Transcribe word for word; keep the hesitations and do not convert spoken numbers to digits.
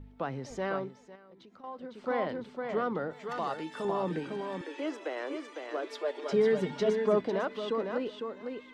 by his sound, and she called her, she friend, called her friend, drummer, drummer Bobby Colomby. His band, His band Blood, Sweat, and Tears had just broken up shortly. shortly